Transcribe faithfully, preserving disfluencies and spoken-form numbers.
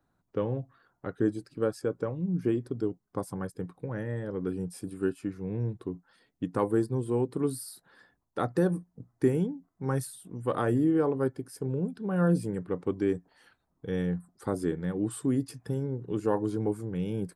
Então, acredito que vai ser até um jeito de eu passar mais tempo com ela, da gente se divertir junto, e talvez nos outros até tem, mas va aí ela vai ter que ser muito maiorzinha para poder, eh, fazer, né. O Switch tem os jogos de movimento